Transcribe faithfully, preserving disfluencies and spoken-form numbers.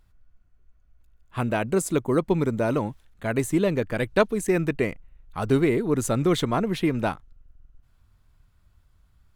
அந்த அட்ரஸ்ல குழப்பம் இருந்தாலும் கடைசில அங்க கரெக்ட்டா போய் சேர்ந்துட்டேன், அதுவே ஒரு சந்தோஷமான விஷயம் தான்.